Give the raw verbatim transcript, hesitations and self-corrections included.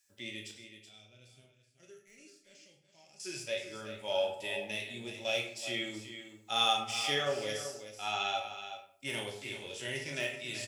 B to B to uh, let us know. Are there any special causes that you're involved in that you would like to um, share with uh, you know with people? Is there anything that is